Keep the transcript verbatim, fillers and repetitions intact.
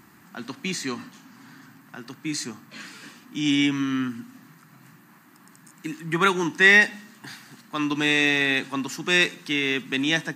Alto Hospicio. Alto Hospicio. Y, y yo pregunté, cuando, me, cuando supe que venía esta